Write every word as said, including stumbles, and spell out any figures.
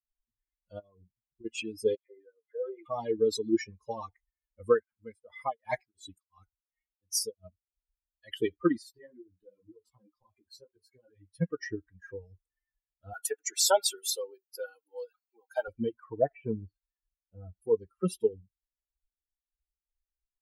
um, which is a, a very high resolution clock, a very, very high accuracy clock. It's uh, actually a pretty standard uh, real-time clock, except it's got a temperature control, uh, temperature sensor, so it uh, will, will kind of make corrections uh, for the crystal